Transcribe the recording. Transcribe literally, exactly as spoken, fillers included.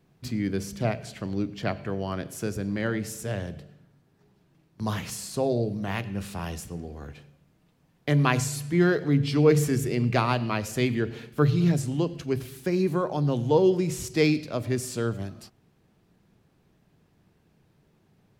to you this text from Luke chapter one. It says, "And Mary said, 'My soul magnifies the Lord, and my spirit rejoices in God my Savior, for he has looked with favor on the lowly state of his servant.'"